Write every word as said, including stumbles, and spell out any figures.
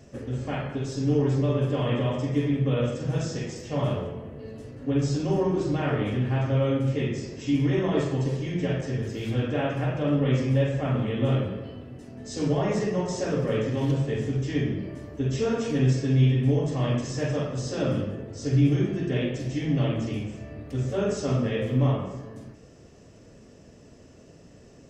the fact that Sonora's mother died after giving birth to her sixth child. When Sonora was married and had her own kids, she realized what a huge activity her dad had done raising their family alone. So why is it not celebrated on the fifth of June? The church minister needed more time to set up the sermon, so he moved the date to June nineteenth, the third Sunday of the month.